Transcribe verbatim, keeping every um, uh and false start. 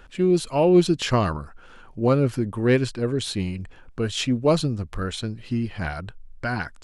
She was always a charmer, one of the greatest ever seen, but she wasn't the person he had backed.